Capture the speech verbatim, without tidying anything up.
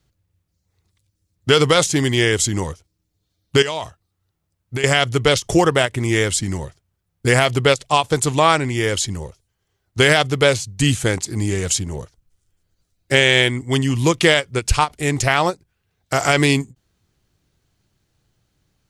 They're the best team in the A F C North. They are. They have the best quarterback in the A F C North. They have the best offensive line in the A F C North. They have the best defense in the A F C North. And when you look at the top-end talent, I mean,